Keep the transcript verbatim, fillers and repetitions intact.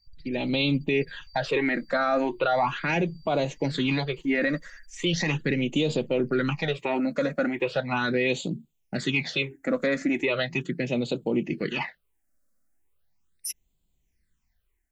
tranquilamente, hacer mercado, trabajar para conseguir lo que quieren, si se les permitiese, pero el problema es que el Estado nunca les permite hacer nada de eso. Así que sí, creo que definitivamente estoy pensando en ser político ya.